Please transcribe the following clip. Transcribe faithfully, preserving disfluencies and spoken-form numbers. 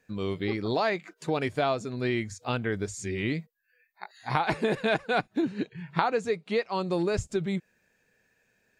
movie, like twenty thousand Leagues Under the Sea. How, how does it get on the list to be